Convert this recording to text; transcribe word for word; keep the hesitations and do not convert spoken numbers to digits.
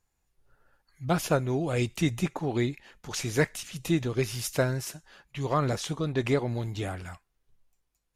Bassano a été décoré pour ses activités de résistance durant la Seconde Guerre mondiale.